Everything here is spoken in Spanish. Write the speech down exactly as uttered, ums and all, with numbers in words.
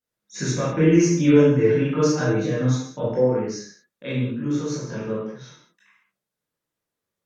Sus papeles iban de ricos a villanos o pobres, e incluso sacerdotes.